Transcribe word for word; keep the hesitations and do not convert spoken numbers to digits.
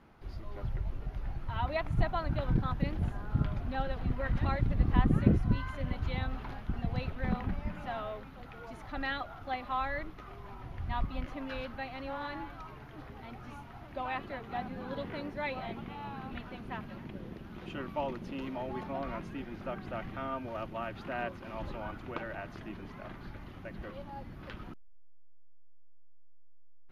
Uh, we have to step on the field with confidence. Know that we worked hard for the past six weeks in the gym, in the weight room. So just come out, play hard, not be intimidated by anyone, and just go after it. We got to do the little things right and make things happen. Be sure to follow the team all week long on Stevens Ducks dot com. We'll have live stats and also on Twitter at Stevens Ducks. Thanks, Coach.